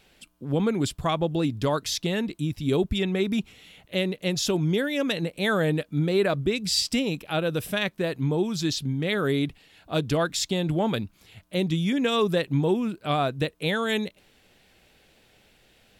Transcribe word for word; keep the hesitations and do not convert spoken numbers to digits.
woman was probably dark-skinned, Ethiopian maybe. And and so Miriam and Aaron made a big stink out of the fact that Moses married a dark-skinned woman. And do you know that Mo, uh, that Aaron